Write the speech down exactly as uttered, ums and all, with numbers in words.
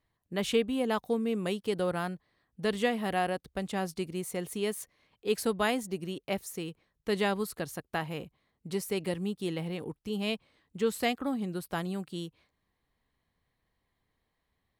نشیبی علاقوں میں مئی کے دوران درجہ حرارت پنچاس ڈگری سیلسیئس ایک سو بایس ڈگری ایف سے تجاوز کر سکتا ہے جس سے گرمی کی لہریں اٹھتی ہیں جو سینکڑوں ہندوستانیوں کی